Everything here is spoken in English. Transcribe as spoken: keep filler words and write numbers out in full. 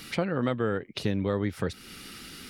I'm trying to remember, Kin, where we first